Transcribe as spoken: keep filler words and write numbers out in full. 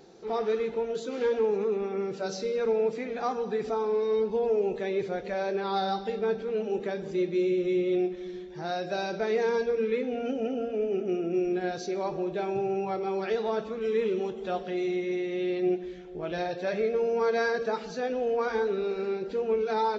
قبلكم سنن فسيروا في الأرض فانظروا كيف كان عاقبة المكذبين هذا بيان للناس وهدى وموعظة للمتقين ولا تهنوا ولا تحزنوا وأنتم الأعلى